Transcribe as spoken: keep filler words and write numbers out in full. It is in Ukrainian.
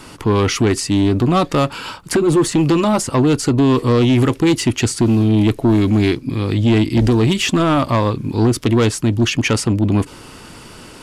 в Швеції до НАТО. Це не зовсім до нас, але це до європейців, частиною якої ми є ідеологічна, але, сподіваюся, найближчим часом будемо